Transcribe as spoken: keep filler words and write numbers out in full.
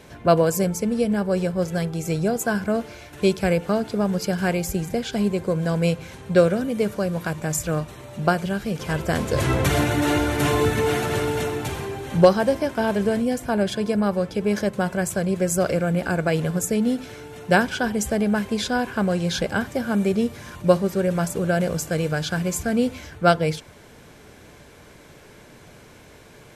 و با زمزمه نوای حزن‌انگیز یا زهرا پیکر پاک و مطهر سیزده شهید گمنام دوران دفاع مقدس را بدرقه کردند. با هدف قدردانی از تلاش‌های مواکب خدمت‌رسانی به زائران اربعین حسینی در شهرستان مهدیشهر همایش عهد همدلی با حضور مسئولان استانی و شهرستانی و قشر